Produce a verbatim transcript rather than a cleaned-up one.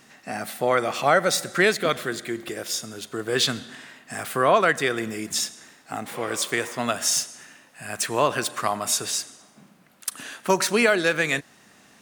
uh, for the harvest, to praise God for his good gifts and his provision uh, for all our daily needs and for his faithfulness uh, to all his promises. Folks, we are living in